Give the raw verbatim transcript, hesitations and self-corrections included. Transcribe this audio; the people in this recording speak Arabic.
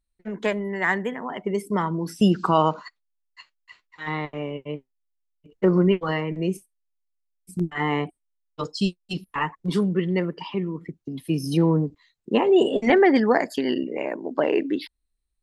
كان عندنا وقت نسمع موسيقى، آه، أغنية، ونسمع لطيفة، نشوف برنامج حلو في التلفزيون. يعني إنما دلوقتي الموبايل